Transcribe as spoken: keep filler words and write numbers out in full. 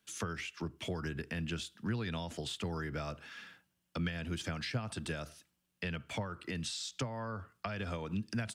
first reported, and just really an awful story about a man who was found shot to death in a park in Star, Idaho. And that's